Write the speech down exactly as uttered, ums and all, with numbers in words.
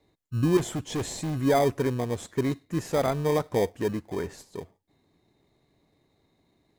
Due successivi altri manoscritti saranno la copia di questo.